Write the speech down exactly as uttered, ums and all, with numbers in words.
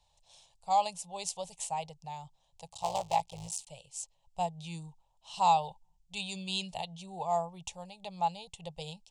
Carling's voice was excited now, the color back in his face. But you, how? Do you mean that you are returning the money to the bank?